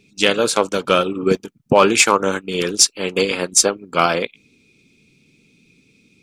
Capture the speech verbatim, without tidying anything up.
jealous of the girl with polish on her nails and a handsome guy.